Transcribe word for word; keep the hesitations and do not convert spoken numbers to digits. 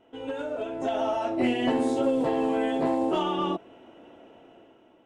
No dark and so